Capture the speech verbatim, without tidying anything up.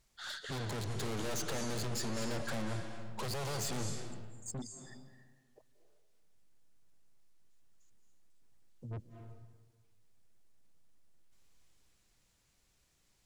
encontró las cañas encima de la cama, cosas así. Sí.